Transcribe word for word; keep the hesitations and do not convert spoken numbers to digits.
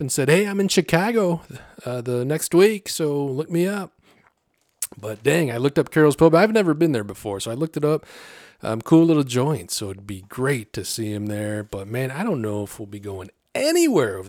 and said, hey, I'm in Chicago uh, the next week, so look me up. But dang, I looked up Carol's Pub. I've never been there before, so I looked it up. Um, cool little joint, so it'd be great to see him there. But man, I don't know if we'll be going anywhere over